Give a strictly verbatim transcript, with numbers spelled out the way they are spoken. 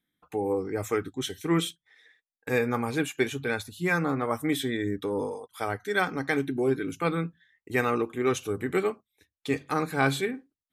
από διαφορετικούς εχθρούς, ε, να μαζέψει περισσότερα στοιχεία, να αναβαθμίσει το, το χαρακτήρα, να κάνει ό,τι μπορεί τέλος πάντων για να ολοκληρώσει το επίπεδο, και αν χάσει